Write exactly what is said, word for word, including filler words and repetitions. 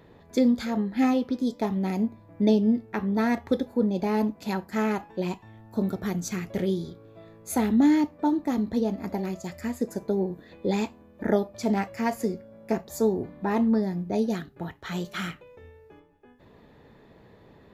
จึงทำให้พิธีกรรมนั้นเน้นอำนาจพุทธคุณในด้านแคล้วคลาดและคงกระพันชาตรีสามารถป้องกันพยันอันตรายจากข้าศึกศัตรูและรบชนะข้าศึกกลับสู่บ้านเมืองได้อย่างปลอดภัยค่ะ